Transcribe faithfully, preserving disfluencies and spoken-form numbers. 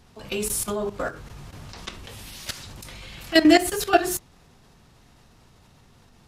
a sloper. And this is what a